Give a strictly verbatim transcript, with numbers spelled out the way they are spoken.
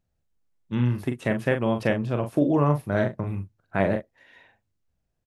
Ừ, thích chém sếp đúng không? Chém cho nó phũ đúng không? Đấy, ừ, hay đấy.